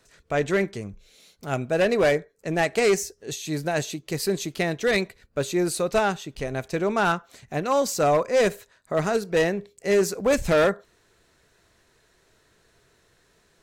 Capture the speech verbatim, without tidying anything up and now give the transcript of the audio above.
by drinking. Um, but anyway, in that case, she's not, she, since she can't drink, but she is sotah, she can't have terumah. And also, if her husband is with her,